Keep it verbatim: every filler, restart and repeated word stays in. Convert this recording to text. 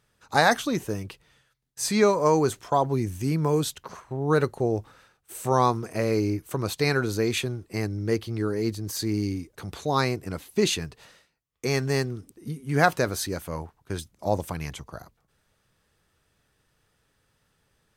I actually think C O O is probably the most critical from a from a standardization and making your agency compliant and efficient. And then you have to have a C F O because all the financial crap.